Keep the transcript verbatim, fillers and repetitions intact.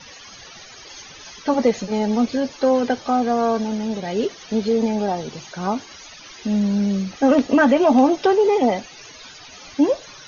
そうですね。もうずっと、だから何年ぐらい ?にじゅう 年ぐらいですか？うーん。まあでも本当にね、ん